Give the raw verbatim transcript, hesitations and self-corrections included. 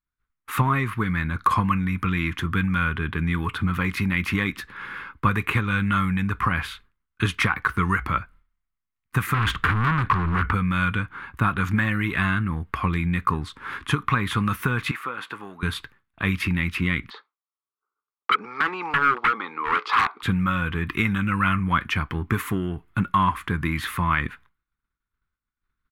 Five women are commonly believed to have been murdered in the autumn of eighteen eighty-eight by the killer known in the press as Jack the Ripper. The first canonical Ripper murder, that of Mary Ann or Polly Nichols, took place on the thirty-first of August, eighteen eighty-eight. But many more women were attacked and murdered in and around Whitechapel before and after these five.